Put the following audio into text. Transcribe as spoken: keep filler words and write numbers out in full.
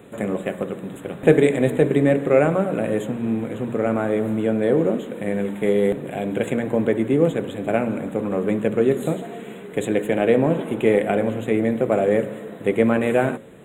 Tecnologías cuatro punto cero. En este primer programa, es un, es un programa de un millón de euros en el que en régimen competitivo se presentarán en torno a unos veinte proyectos que seleccionaremos y que haremos un seguimiento para ver de qué manera